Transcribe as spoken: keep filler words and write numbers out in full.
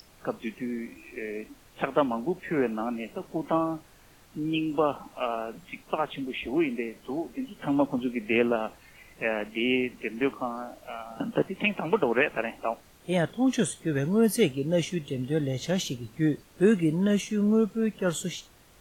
갑자기 작다 망고 표현하네 또 고단 닝바 직파 친구 쉬우인데 또 진짜 정말 건조기 데라 데 덴도카 안타티 생 당부도 오래 다네 또 야 통주스 그 외모제 기능슈 덴도 레샤시기 그 여기 있는 슈물 부결수